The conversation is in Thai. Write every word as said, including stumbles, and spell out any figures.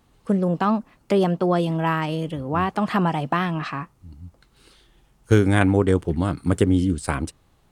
คุณลุงต้องเตรียมตัวอย่างไรหรือว่าต้องทำอะไรบ้างอะคะคืองานโมเดลผมอะมันจะมีอยู่สาม